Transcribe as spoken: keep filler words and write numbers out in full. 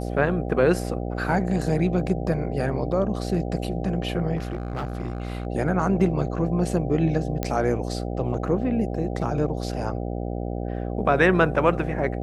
فاهم؟ تبقى قصه. حاجة غريبة جدا يعني، موضوع رخصة التكييف ده أنا مش فاهم هيفرق معاه في إيه. يعني أنا عندي الميكرويف مثلا بيقول لي لازم يطلع عليه رخصة، طب الميكرويف اللي يطلع عليه رخصة يا عم؟ وبعدين ما انت برضه في حاجه،